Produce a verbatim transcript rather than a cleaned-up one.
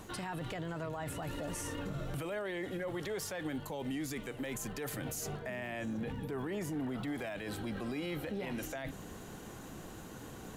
to have it get another life like this. Valeria, you know, we do a segment called Music That Makes a Difference. And the reason we do that is we believe yes. in the fact